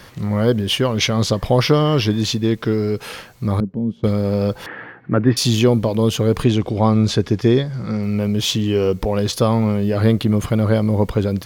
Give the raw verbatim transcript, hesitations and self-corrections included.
Ouais, bien sûr, l'échéance approche, hein. J'ai décidé que ma réponse, heu, ma décision, pardon, serait prise courant cet été, heu, même si, heu, pour l'instant, il y a rien qui me freinerait à me représenter.